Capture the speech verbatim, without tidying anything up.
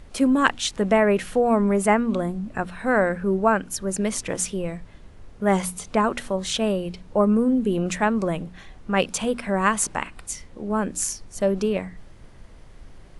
too much the buried form resembling of her who once was mistress here, lest doubtful shade or moonbeam trembling might take her aspect once so dear.